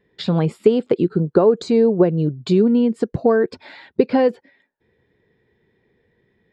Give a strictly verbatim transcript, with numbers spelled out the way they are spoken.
safe that you can go to when you do need support, because